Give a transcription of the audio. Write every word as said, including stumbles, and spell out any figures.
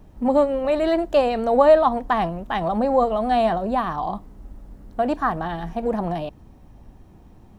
มึงไม่ได้เล่นเกมนะเว้ยลองแต่งแต่งแล้วไม่เวิร์กแล้วไงอ่ะแล้วหย่าเหรอแล้วที่ผ่านมาให้กูทำไง